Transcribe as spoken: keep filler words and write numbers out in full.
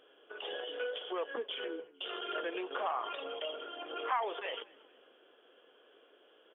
We'll put you in a new car. How was that?